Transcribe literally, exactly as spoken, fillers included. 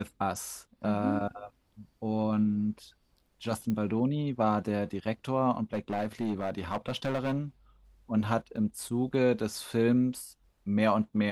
With Us. Mhm. Äh, und Justin Baldoni war der Direktor und Blake Lively war die Hauptdarstellerin und hat im Zuge des Films mehr und mehr